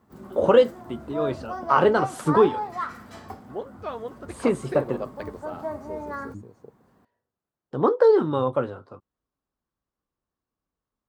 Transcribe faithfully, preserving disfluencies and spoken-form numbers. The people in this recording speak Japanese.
これって言って用意したらあれならすごいよね。モンタはモンタでセンス光ってるだったけどさ。そうそうそうそう。モンタでもまあわかるじゃん多分。